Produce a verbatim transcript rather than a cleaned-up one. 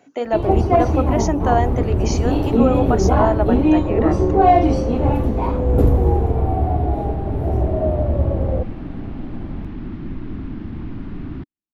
de la película fue presentada en televisión y luego pasada a la pantalla grande.